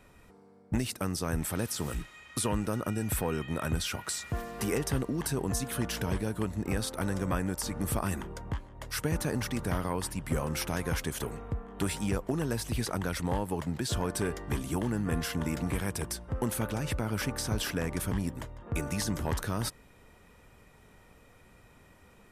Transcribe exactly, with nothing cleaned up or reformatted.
Nicht an seinen Verletzungen, sondern an den Folgen eines Schocks. Die Eltern Ute und Siegfried Steiger gründen erst einen gemeinnützigen Verein. Später entsteht daraus die Björn-Steiger-Stiftung. Durch ihr unerlässliches Engagement wurden bis heute Millionen Menschenleben gerettet und vergleichbare Schicksalsschläge vermieden. In diesem Podcast